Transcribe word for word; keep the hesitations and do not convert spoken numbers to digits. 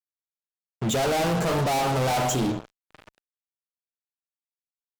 Jalan Kembang Melati.